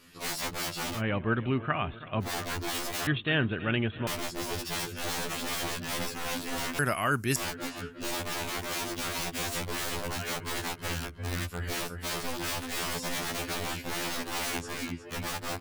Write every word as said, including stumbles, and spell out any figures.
by Alberta Blue Cross. Alberta understands that running a small to our business.